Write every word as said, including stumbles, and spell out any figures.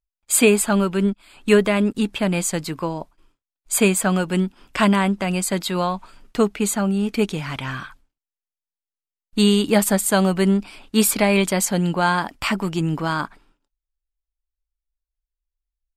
세 성읍은 요단 이편에서 주고 세 성읍은 가나안 땅에서 주어 도피성이 되게 하라. 이 여섯 성읍은 이스라엘 자손과 타국인과